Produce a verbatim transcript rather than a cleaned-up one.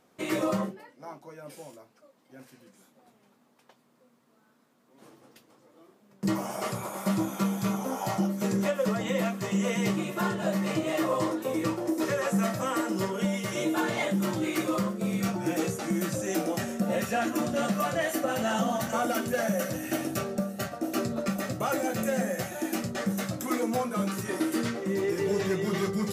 Là encore, il y a un pont là. Il y a un petit bip là. Et le loyer à payer, qui va le payer au Rio. Et les enfants nourris, qui va les nourrir au Rio. Excusez-moi, les jaloux ne connaissent pas la honte. À la terre, à la terre, tout le monde entier. Debout, debout, debout.